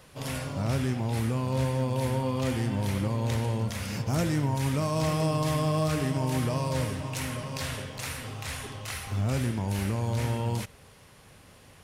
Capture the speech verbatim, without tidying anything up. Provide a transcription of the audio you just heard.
علی مولا علی مولا علی مولا علی مولا علی مولا